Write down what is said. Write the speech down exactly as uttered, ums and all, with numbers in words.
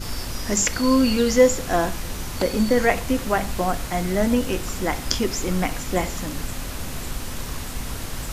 Her school uses a, the interactive whiteboard and learning aids like cubes in maths lessons.